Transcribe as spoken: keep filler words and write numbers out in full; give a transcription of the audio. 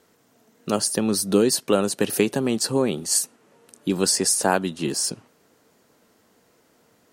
Nós temos dois planos perfeitamente ruins, e você sabe disso.